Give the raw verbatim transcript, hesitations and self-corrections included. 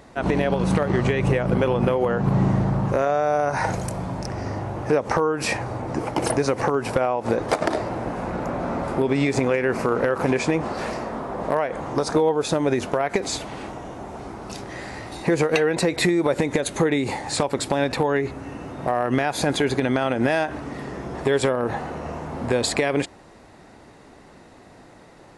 Not being able to start your J K out in the middle of nowhere. Uh, this is a purge. This is a purge valve that we'll be using later for air conditioning. All right, let's go over some of these brackets. Here's our air intake tube. I think that's pretty self-explanatory. Our M A F sensor is going to mount in that. There's our the scavenger.